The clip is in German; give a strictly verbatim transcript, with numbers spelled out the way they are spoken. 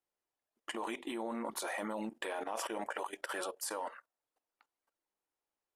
Chloridionen und zur Hemmung der Natriumchlorid-Resorption.